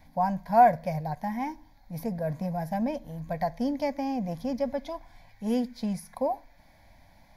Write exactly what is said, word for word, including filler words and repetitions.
One third कहलाता है, जिसे गणितीय भाषा में एक बटा तीन कहते हैं। देखिए जब बच्चों एक चीज़ को